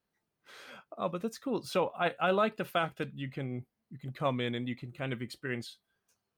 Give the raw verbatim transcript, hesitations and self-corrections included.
Oh, but that's cool. So I I like the fact that you can you can come in and you can kind of experience